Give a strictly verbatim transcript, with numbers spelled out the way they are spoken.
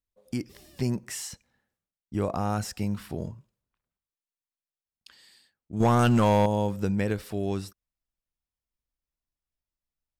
it thinks you're asking for. One of the metaphors